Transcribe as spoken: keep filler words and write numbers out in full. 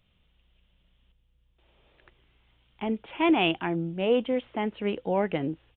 Antennae are major sensory organs